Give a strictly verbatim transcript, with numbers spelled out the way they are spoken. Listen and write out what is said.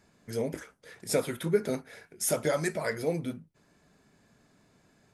Exemple, et c'est un truc tout bête, hein, ça permet par exemple de